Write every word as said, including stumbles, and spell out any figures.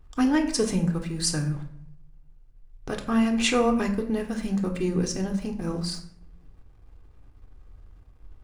I like to think of you so, but I am sure I could never think of you as anything else.